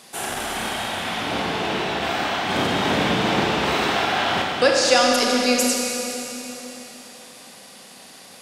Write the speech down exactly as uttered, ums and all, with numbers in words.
Butch Jones introduced